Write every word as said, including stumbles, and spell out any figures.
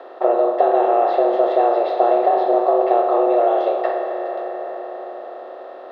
producte de relacions socials històriques, no com quelcom biològic.